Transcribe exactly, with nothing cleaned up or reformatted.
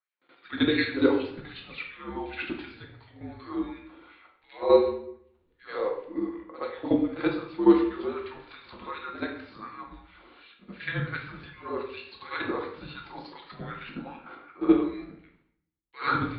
Für diejenigen, die auch wirklich das Spiel auf die Statistiken gucken können, war ja, äh, angekommene Pässe zum Beispiel zweihundertfünfzehn zu dreihundertsechs, ähm, Fehlpässe siebenundachtzig zu dreiundachtzig, jetzt aus, aus Tore gesprochen, ähm, Ballbesitz